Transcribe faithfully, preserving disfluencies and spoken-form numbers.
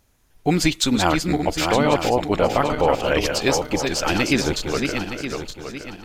Um sich zu merken, ob Steuerbord oder Backbord rechts ist, gibt es eine Eselsbrücke.